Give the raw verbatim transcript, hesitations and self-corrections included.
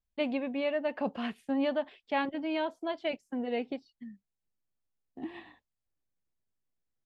gibi bir yere de kapatsın ya da kendi dünyasına çeksin direkt hiç.